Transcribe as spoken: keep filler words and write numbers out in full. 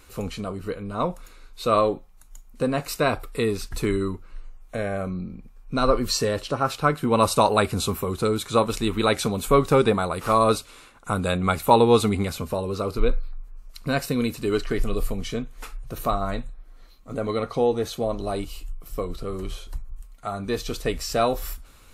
function that we've written now. So the next step is to, um, now that we've searched the hashtags, we want to start liking some photos, because obviously if we like someone's photo, they might like ours, and then might follow us, and we can get some followers out of it. The next thing we need to do is create another function, define, and then we're going to call this one like photos, and this just takes self